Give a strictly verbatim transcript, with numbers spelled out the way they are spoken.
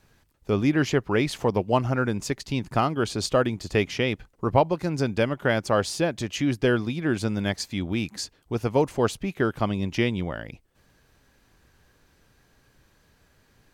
The leadership race for the one hundred sixteenth Congress is starting to take shape. Republicans and Democrats are set to choose their leaders in the next few weeks, with a vote for Speaker coming in January.